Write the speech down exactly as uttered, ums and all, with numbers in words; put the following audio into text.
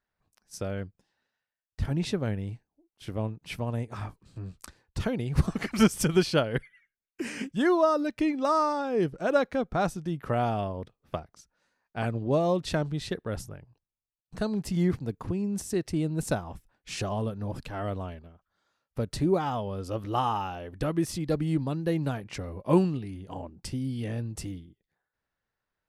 So, Tony Schiavone, Siobhan, Schiavone, oh, Tony welcomes us to the show. You are looking live at a capacity crowd. Facts. And World Championship Wrestling. Coming to you from the Queen City in the South, Charlotte, North Carolina. For two hours of live W C W Monday Nitro only on T N T.